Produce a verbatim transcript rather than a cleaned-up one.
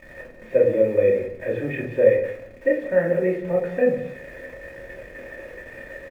said the young lady, as who should say, "This man at least talks sense."